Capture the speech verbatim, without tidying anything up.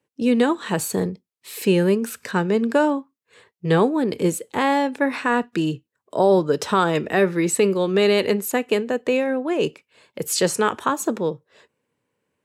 You know, Hassan, feelings come and go. No one is ever happy all the time, every single minute and second that they are awake. It's just not possible.